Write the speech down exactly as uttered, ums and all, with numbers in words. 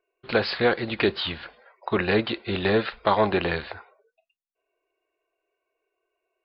la sphère éducative, collègues, élèves, parents d'élèves.